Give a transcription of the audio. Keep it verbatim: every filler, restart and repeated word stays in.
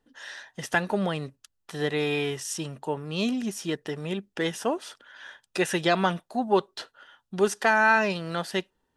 Están como entre cinco mil y siete mil pesos, que se llaman Cubot. Busca en no sé